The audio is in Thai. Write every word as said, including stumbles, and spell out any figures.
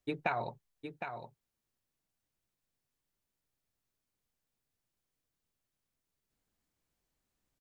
ยุคเก่ายุคเก่า